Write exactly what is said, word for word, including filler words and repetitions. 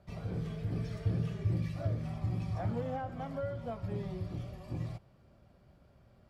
And we have members of the